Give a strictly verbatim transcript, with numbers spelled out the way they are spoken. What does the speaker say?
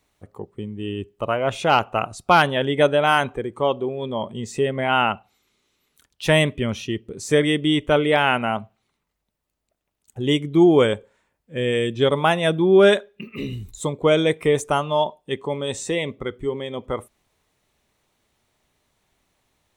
Ecco, quindi tralasciata Spagna, Liga Adelante, ricordo uno insieme a Championship, Serie B italiana, League due, eh, Germania due, sono quelle che stanno, e come sempre più o meno per